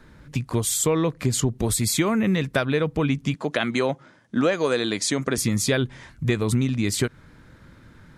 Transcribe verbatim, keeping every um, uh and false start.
Solo que su posición en el tablero político cambió luego de la elección presidencial de dos mil dieciocho.